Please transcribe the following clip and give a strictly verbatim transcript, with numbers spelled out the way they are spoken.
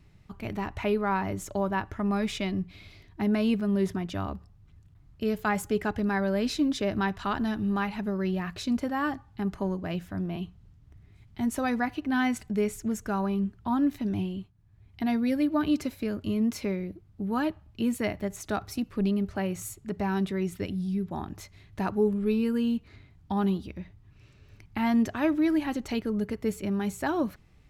I'll get that pay rise or that promotion. I may even lose my job. If I speak up in my relationship, my partner might have a reaction to that and pull away from me. And so I recognized this was going on for me. And I really want you to feel into what is it that stops you putting in place the boundaries that you want, that will really honor you. And I really had to take a look at this in myself.